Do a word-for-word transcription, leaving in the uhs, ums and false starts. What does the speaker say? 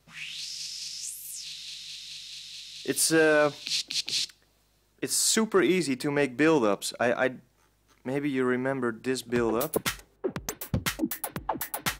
It's uh, it's super easy to make build-ups. I, I maybe you remember this build-up.